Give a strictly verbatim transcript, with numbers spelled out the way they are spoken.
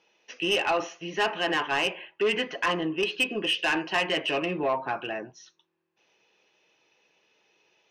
Whisky aus dieser Brennerei bildet einen wichtigen Bestandteil der Johnnie Walker Blends.